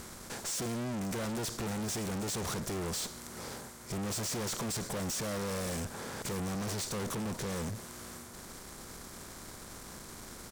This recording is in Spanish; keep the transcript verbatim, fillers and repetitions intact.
sin grandes planes y grandes objetivos. Y no sé si es consecuencia de que nada más estoy como que